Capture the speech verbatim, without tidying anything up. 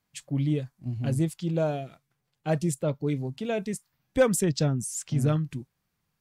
chukulia mm-hmm. as if kila artist ako hivyo. Kila artist pia mse chance sikiza mm. mtu